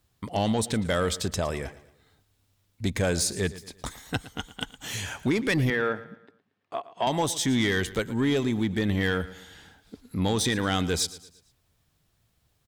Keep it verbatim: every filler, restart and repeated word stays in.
I'm almost embarrassed to tell you, because it, we've been here almost two years, but really we've been here moseying around this